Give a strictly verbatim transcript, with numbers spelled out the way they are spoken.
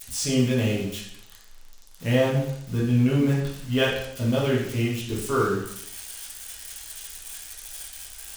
seemed an age, and the denouement yet another age deferred.